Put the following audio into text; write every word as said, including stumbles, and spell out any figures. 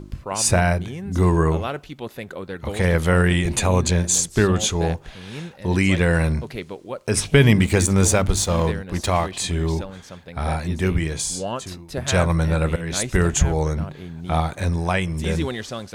problem sad means. Guru. A lot of people think, oh, they're going okay, a very intelligent, spiritual leader, like, and okay, but what it's spinning because in this episode we talk to uh, Indubious, two gentlemen that are very nice spiritual and uh, enlightened. It's easy when you're selling